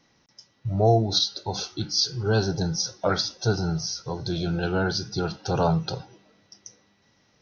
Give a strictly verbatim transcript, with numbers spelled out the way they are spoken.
Most of its residents are students of the University of Toronto.